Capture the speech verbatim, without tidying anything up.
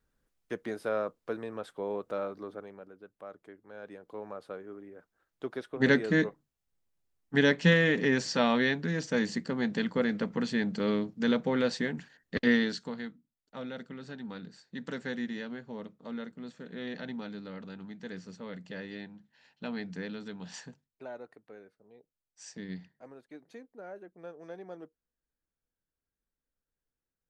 ¿Qué piensa, pues, mis mascotas, los animales del parque? Me darían como más sabiduría. ¿Tú qué Mira escogerías, que, bro? mira que estaba viendo y estadísticamente el cuarenta por ciento de la población eh, escoge hablar con los animales y preferiría mejor hablar con los eh, animales, la verdad, no me interesa saber qué hay en la mente de los demás. Claro que puedes. A mí, Sí. a menos que, sí, nada, yo- una- un animal me